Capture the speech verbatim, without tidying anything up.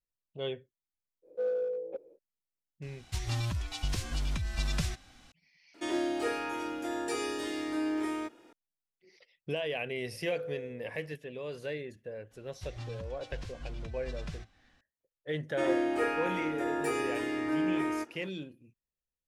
ايوه. امم. لا يعني سيبك من حته اللي هو ازاي ت- تنسق وقتك على الموبايل او كده. انت قول لي يعني اديني سكيل